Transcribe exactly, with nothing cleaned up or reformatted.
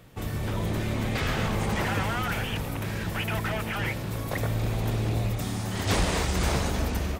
We're still code three.